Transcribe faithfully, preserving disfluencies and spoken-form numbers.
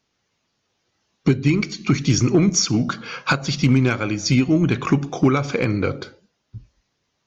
Bedingt durch diesen Umzug hat sich die Mineralisierung der Club-Cola verändert.